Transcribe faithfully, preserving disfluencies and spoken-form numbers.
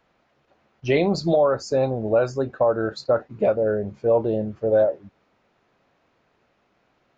James Morrison and Leslie Carter stuck together and filled in for that.